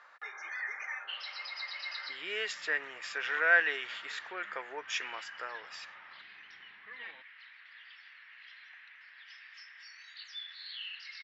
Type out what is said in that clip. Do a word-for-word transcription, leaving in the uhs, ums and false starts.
Есть они, сожрали их, и сколько в общем осталось?